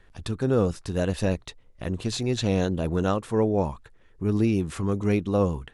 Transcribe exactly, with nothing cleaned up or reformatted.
I took an oath to that effect, and kissing his hand, I went out for a walk, relieved from a great load.